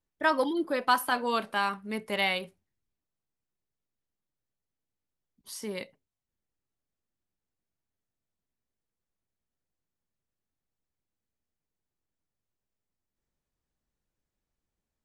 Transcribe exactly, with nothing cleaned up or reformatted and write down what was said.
Però comunque pasta corta metterei. Sì.